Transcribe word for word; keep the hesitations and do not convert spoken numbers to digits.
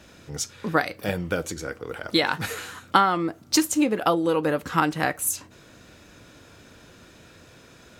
Right. And that's exactly what happened. Yeah. Um, just to give it a little bit of context,